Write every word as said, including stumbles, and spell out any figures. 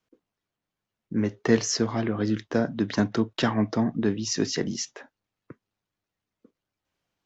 Mais tel sera le résultat de bientôt quarante ans de vie socialiste.